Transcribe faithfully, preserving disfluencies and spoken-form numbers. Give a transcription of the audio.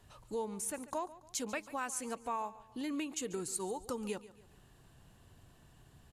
gồm Sembcorp, trường Bách khoa Singapore, Liên minh chuyển đổi số công nghiệp.